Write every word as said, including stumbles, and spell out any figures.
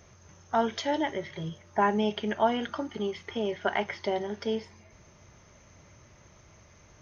Alternatively, by making oil companies pay for externalities.